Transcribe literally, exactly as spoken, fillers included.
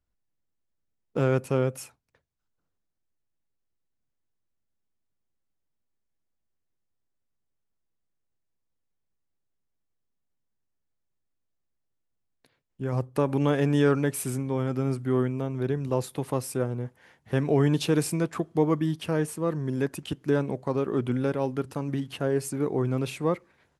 Evet, evet. Ya hatta buna en iyi örnek sizin de oynadığınız bir oyundan vereyim. Last of Us yani. Hem oyun içerisinde çok baba bir hikayesi var. Milleti kitleyen, o kadar ödüller aldırtan bir hikayesi ve oynanışı var.